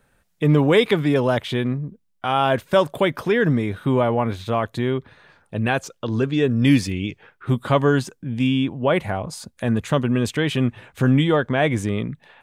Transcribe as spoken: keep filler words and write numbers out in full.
In the wake of the election, uh, it felt quite clear to me who I wanted to talk to, and that's Olivia Nuzzi, who covers the White House and the Trump administration for New York Magazine.